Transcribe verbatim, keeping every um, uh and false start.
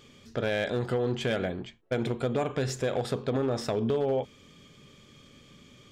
spre încă un challenge. Pentru că doar peste o săptămână sau două